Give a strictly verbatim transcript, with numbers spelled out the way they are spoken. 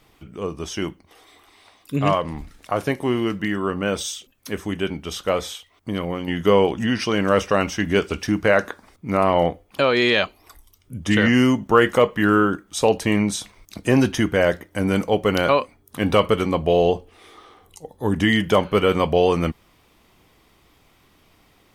uh, the soup. Mm-hmm. Um, I think we would be remiss if we didn't discuss, you know, when you go, usually in restaurants, you get the two-pack. Now, oh, yeah, yeah. Do sure. you break up your saltines in the two-pack and then open it oh. and dump it in the bowl? Or do you dump it in the bowl and then...